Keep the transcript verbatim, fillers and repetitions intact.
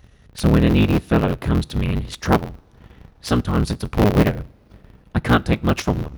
So when a needy fellow comes to me in his trouble, sometimes it's a poor widow, I can't take much from them.